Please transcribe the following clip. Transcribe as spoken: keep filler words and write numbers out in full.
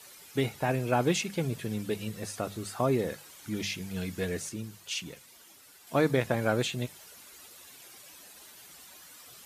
بهترین روشی که میتونیم به این استاتوس های بیوشیمیایی برسیم چیه؟ آیا بهترین روش اینه